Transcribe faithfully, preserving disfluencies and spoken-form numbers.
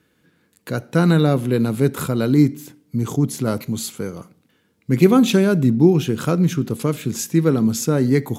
קטן עליו לנווט חללית מחוץ לאטמוספירה. מכיוון שהיה דיבור שאחד משותפיו של סטיב על המסע יהיה כוכב